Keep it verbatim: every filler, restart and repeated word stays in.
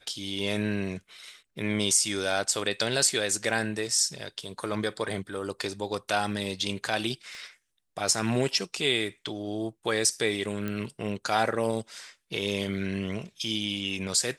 Aquí en, en mi ciudad, sobre todo en las ciudades grandes, eh, aquí en Colombia, por ejemplo, lo que es Bogotá, Medellín, Cali, pasa mucho que tú puedes pedir un, un carro em, y no sé,